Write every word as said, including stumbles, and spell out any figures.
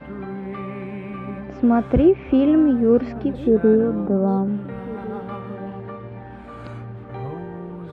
Смотри фильм «Юрский период два».